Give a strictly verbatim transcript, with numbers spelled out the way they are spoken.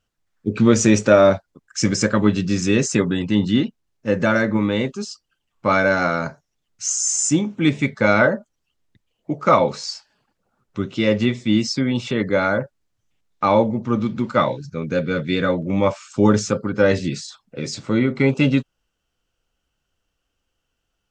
O que você está, se você acabou de dizer, se eu bem entendi, é dar argumentos para simplificar o caos, porque é difícil enxergar algo produto do caos. Então deve haver alguma força por trás disso. Esse foi o que eu entendi.